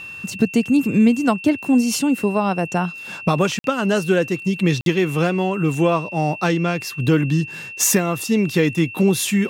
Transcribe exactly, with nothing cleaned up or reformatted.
Un petit peu de technique. Mehdi, dans quelles conditions il faut voir Avatar ? Bah, moi, je suis pas un as de la technique, mais je dirais vraiment le voir en IMAX ou Dolby. C'est un film qui a été conçu